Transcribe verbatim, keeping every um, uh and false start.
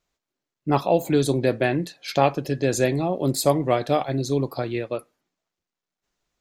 Nach Auflösung der Band startete der Sänger und Songwriter eine Solokarriere.